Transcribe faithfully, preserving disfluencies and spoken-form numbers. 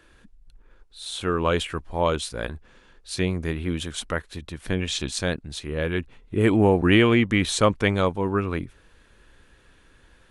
Sir Leicester paused then. Seeing that he was expected to finish his sentence, he added, "It will really be something of a relief."